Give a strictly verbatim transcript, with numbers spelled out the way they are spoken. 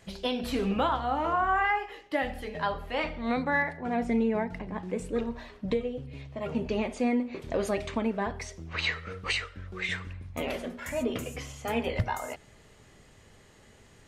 into my dancing outfit. Remember when I was in New York, I got this little ditty that I can dance in that was like twenty bucks. Anyways, I'm pretty excited about it.